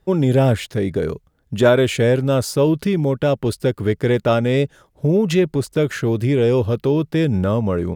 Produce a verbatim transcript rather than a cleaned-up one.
હું નિરાશ થઈ ગયો જ્યારે શહેરના સૌથી મોટા પુસ્તક વિક્રેતાને હું જે પુસ્તક શોધી રહ્યો હતો તે ન મળ્યું.